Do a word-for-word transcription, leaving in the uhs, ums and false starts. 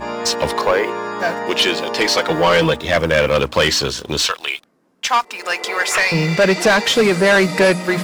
of clay, yeah. which is, it tastes like a wine like you haven't had at other places, and it's certainly chalky, like you were saying. But it's actually a very good